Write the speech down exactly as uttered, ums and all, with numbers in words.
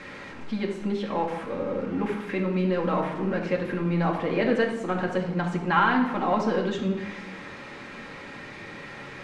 die jetzt nicht auf äh, Luftphänomene oder auf unerklärte Phänomene auf der Erde setzt, sondern tatsächlich nach Signalen von Außerirdischen